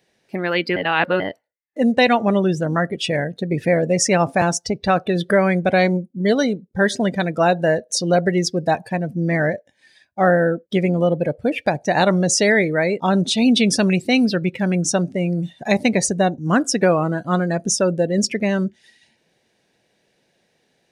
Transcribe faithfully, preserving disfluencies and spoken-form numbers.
can really do it out of it. And they don't want to lose their market share, to be fair. They see how fast TikTok is growing, but I'm really personally kind of glad that celebrities with that kind of merit are giving a little bit of pushback to Adam Mosseri, right? On changing so many things or becoming something. I think I said that months ago on a, on an episode that Instagram